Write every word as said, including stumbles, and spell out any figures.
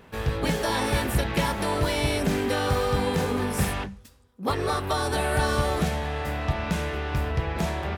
With our hands stuck out the windows, one more for the road.